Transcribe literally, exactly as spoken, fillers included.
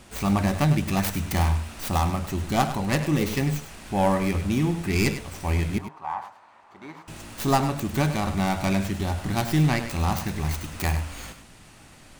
Selamat datang di kelas tiga. Selamat juga, congratulations for your new grade, for your new class. Jadi, selamat juga karena kalian sudah berhasil naik kelas ke kelas tiga.